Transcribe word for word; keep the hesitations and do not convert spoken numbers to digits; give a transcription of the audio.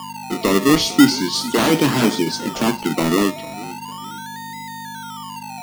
The diverse species guard the houses attracted by light.